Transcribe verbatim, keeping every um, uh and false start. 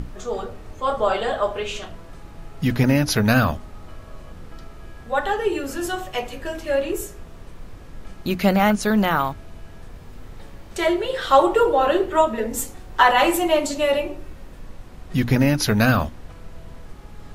role for boiler operation? You can answer now. What are the uses of ethical theories? You can answer now. Tell me, how do moral problems arise in engineering? You can answer now.